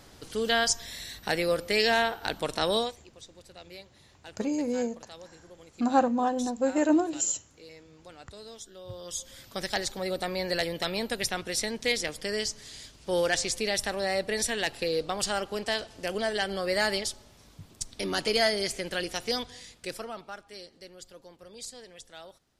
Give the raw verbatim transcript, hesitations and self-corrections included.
A Диего Ортега, al portavoz y por supuesto también al portavoz del grupo municipal. Нормально, вы вернулись. Bueno, a todos los concejales, como digo, también del ayuntamiento que están presentes y a ustedes por asistir a esta rueda de prensa en la que vamos a dar cuenta de algunas de las novedades en materia de descentralización que forman parte de nuestro compromiso, de nuestra hoja.